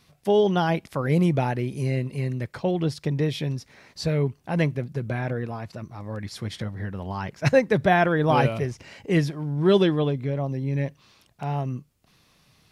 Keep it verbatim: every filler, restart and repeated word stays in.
full night for anybody in, in the coldest conditions. So I think the, the battery life, I've already switched over here to the likes. I think the battery life yeah. is, is really, really good on the unit. Um,